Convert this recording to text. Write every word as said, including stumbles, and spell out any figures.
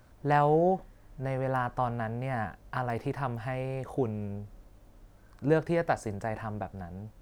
แล้วในเวลาตอนนั้นเนี่ยอะไรที่ทำให้คุณเลือกที่จะตัดสินใจทำแบบนั้น